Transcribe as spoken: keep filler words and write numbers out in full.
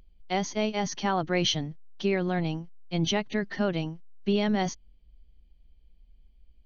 S A S calibration, gear learning, injector coating, B M S.